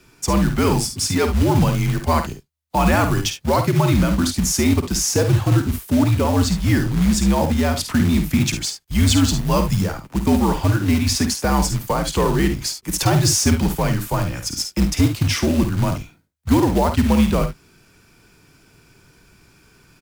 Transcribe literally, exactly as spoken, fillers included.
on your bills so you have more money in your pocket. On average, Rocket Money members can save up to seven hundred forty dollars a year when using all the app's premium features. Users love the app with over one hundred eighty-six thousand five-star ratings. It's time to simplify your finances and take control of your money. Go to rocket money dot com.